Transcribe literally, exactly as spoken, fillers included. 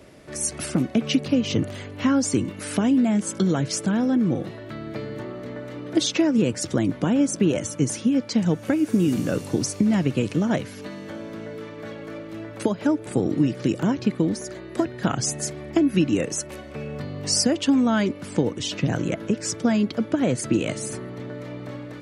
from education, housing, finance, lifestyle and more. Australia Explained by S B S is here to help brave new locals navigate life. For helpful weekly articles, podcasts and videos, search online for Australia Explained by S B S.